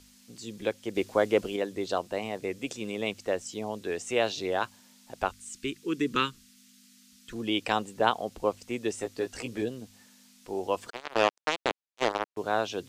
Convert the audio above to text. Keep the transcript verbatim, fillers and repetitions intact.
du Bloc québécois, Gabriel Desjardins, avait décliné l'invitation de C H G A à participer au débat. Tous les candidats ont profité de cette tribune pour offrir leur entourage de